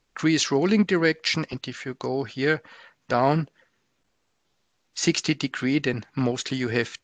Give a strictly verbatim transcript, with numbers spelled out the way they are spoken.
degrees rolling direction. And if you go here down sixty degree, then mostly you have